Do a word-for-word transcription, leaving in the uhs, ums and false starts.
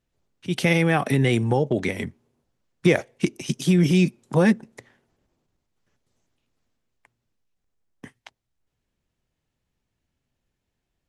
He came out in a mobile game. Yeah, he he he, he what?